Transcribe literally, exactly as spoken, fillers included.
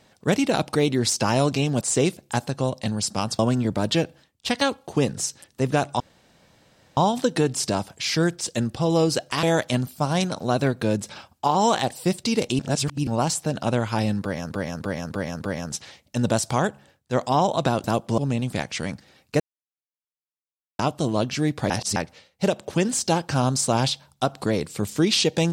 Ready to upgrade your style game with safe, ethical, and responsible knowing your budget? Check out Quince. They've got all, all the good stuff, shirts and polos, air and fine leather goods, all at fifty to eighty percent less than other high-end brand, brand, brand, brand, brands. And the best part? They're all about without global manufacturing. Get out the luxury price tag. Hit up quince.com slash upgrade for free shipping